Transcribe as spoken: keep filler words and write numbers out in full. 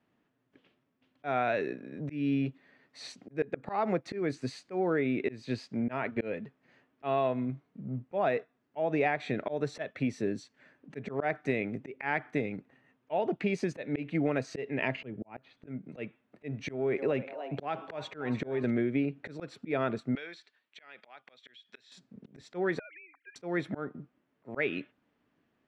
Uh, the, the the problem with two is the story is just not good. Um, but all the action, all the set pieces, the directing, the acting, all the pieces that make you want to sit and actually watch them, like enjoy, like, like blockbuster, enjoy the movie. Because let's be honest, most giant blockbusters, the, the stories, the stories weren't great.